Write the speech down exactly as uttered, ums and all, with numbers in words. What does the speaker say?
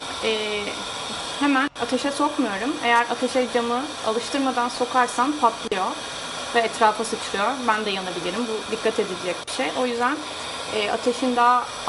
Ee, hemen ateşe sokmuyorum. Eğer ateşe camı alıştırmadan sokarsam patlıyor ve etrafa sıçrıyor. Ben de yanabilirim. Bu dikkat edilecek bir şey. O yüzden e, ateşin daha